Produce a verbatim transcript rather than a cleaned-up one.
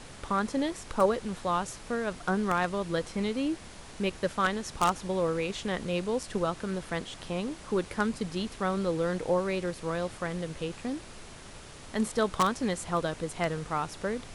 Pontanus, poet and philosopher of unrivaled Latinity, make the finest possible oration at Naples to welcome the French king, who had come to dethrone the learned orator's royal friend and patron? And still Pontanus held up his head and prospered.